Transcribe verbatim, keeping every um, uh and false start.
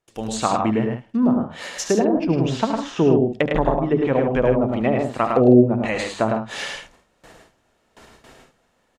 responsabile, ma se lancio un sasso è probabile che romperò una finestra o una testa.